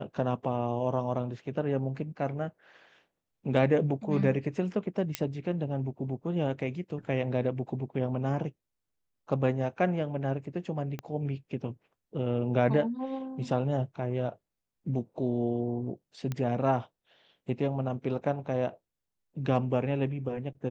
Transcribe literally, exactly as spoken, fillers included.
kenapa orang-orang di sekitar, ya mungkin karena nggak ada buku Mhm. dari kecil tuh kita disajikan dengan buku-buku ya kayak gitu, kayak nggak ada buku-buku yang menarik. Kebanyakan yang menarik itu cuman di komik gitu. Eee, nggak ada Oh. misalnya kayak buku sejarah, itu yang menampilkan kayak gambarnya lebih banyak